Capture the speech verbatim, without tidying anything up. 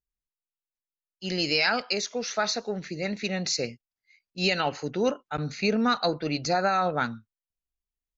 I l'ideal és que us faça confident financer i, en el futur, amb firma autoritzada al banc.